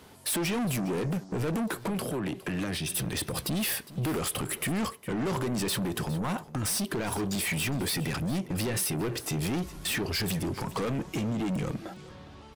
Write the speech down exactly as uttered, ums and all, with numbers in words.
Ce géant du web va donc contrôler la gestion des sportifs, de leur structure, l'organisation des tournois, ainsi que la rediffusion de ces derniers via ses web T V sur jeux vidéo point com et Millennium.